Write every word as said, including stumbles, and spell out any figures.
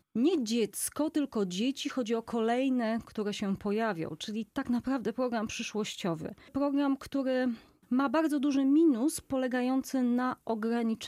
nie dziecko, tylko dzieci. Chodzi o kolejne, które się pojawią, czyli tak naprawdę program przyszłościowy. Program, który ma bardzo duży minus polegający na ograniczeniu